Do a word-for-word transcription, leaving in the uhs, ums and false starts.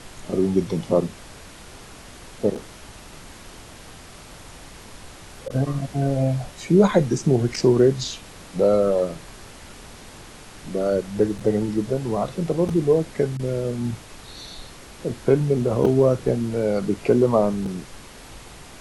حلوين جدا فعلا. طيب. آه في واحد اسمه هيكسو ريدج، ده ده ده, ده جميل جدا. وعارف انت برضو اللي هو كان آم، الفيلم اللي هو كان آه، بيتكلم عن